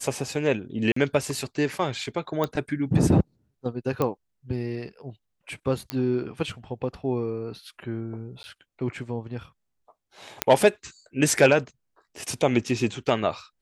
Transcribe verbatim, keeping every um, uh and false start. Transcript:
sensationnel. Il est même passé sur T F un. Je sais pas comment t'as pu louper ça. Non, mais d'accord. Mais on- tu passes de. En fait, je comprends pas trop euh, ce que... ce que- là où tu veux en venir. En fait, l'escalade, c'est tout un métier, c'est tout un art.